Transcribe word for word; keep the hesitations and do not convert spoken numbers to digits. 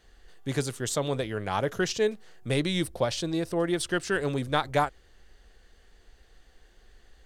Because if you're someone that you're not a Christian, maybe you've questioned the authority of Scripture, and we've not got